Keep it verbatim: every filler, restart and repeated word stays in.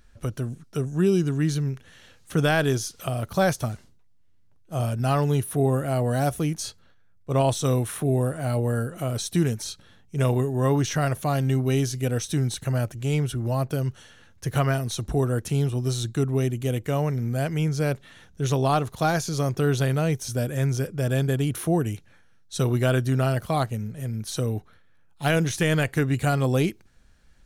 But the the really the reason for that is uh, class time, uh, not only for our athletes, but also for our uh, students. You know, we're, we're always trying to find new ways to get our students to come out to games. We want them to come out and support our teams. Well, this is a good way to get it going, and that means that there's a lot of classes on Thursday nights that ends at, that end at eight forty. So we got to do nine o'clock, and and so I understand that could be kind of late.